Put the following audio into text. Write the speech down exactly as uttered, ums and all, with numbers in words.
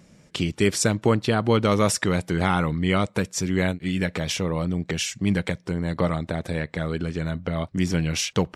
két év szempontjából, de az azt követő három miatt egyszerűen ide kell sorolnunk, és mind a kettőnknél garantált helye kell, hogy legyen ebbe a bizonyos top